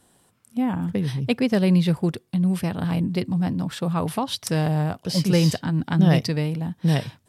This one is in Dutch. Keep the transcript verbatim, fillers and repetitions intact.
Ja, ik weet, ik weet alleen niet zo goed in hoeverre hij op dit moment nog zo houvast uh, ontleent aan, aan nee. rituelen. Nee.